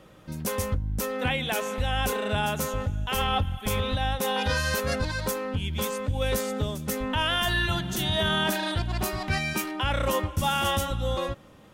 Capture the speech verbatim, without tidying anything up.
Trae las garras afiladas y dispuesto a luchar, arropado